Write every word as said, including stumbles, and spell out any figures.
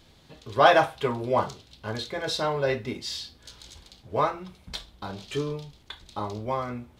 right after one, and it's gonna sound like this: one and two and one